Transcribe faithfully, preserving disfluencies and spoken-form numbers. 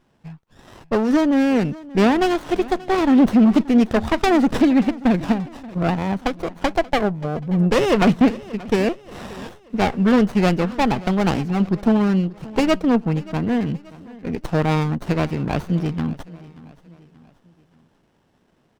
우선은 내 아내가 살이 쪘다라는 제목이 뜨니까 화가 나서 클릭을 했다가 와 살쪘, 살쪘다고 뭐 뭔데? 막 이렇게 그러니까 물론 제가 이제 화가 났던 건 아니지만 보통은 댓글 같은 거 보니까는 저랑 제가 지금 말씀드린